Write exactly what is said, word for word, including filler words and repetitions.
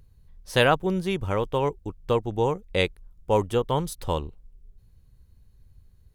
চেৰাপুঞ্জী ভাৰতৰ উত্তৰ-পূবৰ এক পৰ্যটনস্থল।